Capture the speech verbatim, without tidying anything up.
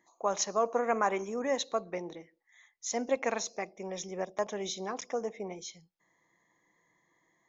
Qualsevol programari lliure es pot vendre, sempre que respectin les llibertats originals que el defineixen.